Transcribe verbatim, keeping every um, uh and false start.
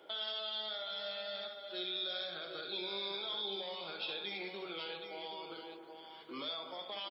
الله فإن الله شديد العقاب. ما قطع